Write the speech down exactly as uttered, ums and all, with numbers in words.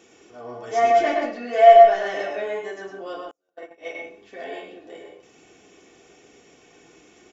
Oh, yeah, I tried to do that, but like, apparently it doesn't work. Like, I try to do that.